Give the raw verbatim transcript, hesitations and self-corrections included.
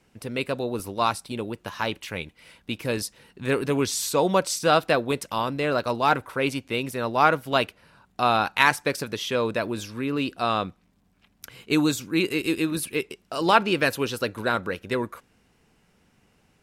to make up what was lost, you know, with the hype train, because there there was so much stuff that went on there, like a lot of crazy things and a lot of like uh, aspects of the show that was really, um, it was re- it, it was it, a lot of the events was just like groundbreaking. They were